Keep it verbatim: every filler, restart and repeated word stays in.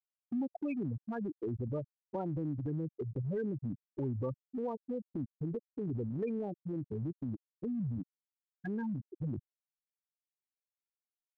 ꯃꯈꯣꯏꯒꯤ ꯃꯁꯥꯒꯤ ꯑꯣꯏꯖꯕ ꯄꯥꯟꯗꯝꯒꯤꯗꯃꯛ ꯙꯔꯃꯒꯤ ꯑꯣꯏꯕ ꯋꯥꯊꯣꯛꯁꯤꯡ ꯍꯟꯗꯣꯛꯄꯤꯕ ꯂꯩꯉꯥꯛꯂꯣꯟ ꯇꯧꯕꯁꯤꯡ ꯑꯩꯒꯤ ꯑꯅꯥꯕ ꯄꯤꯍꯜꯂꯤ꯫